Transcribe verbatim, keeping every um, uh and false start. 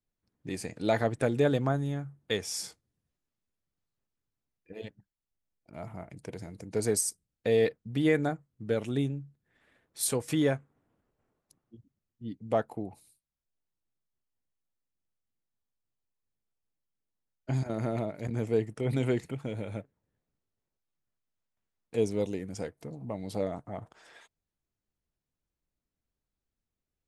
Dice, la capital de Alemania es... eh, ajá, interesante. Entonces, eh, Viena, Berlín, Sofía y Bakú. Ajá, en efecto, en efecto. Es Berlín, exacto. Vamos a, a-